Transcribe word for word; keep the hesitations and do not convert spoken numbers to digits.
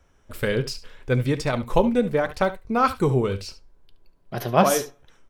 fällt, dann wird er am kommenden Werktag nachgeholt. Warte, was?